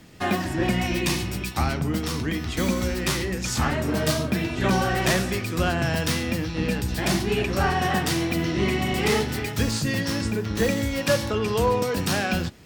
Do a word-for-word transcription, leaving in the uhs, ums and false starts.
I will rejoice, I will rejoice, and be glad in it, and be glad in it. This is the day that the Lord has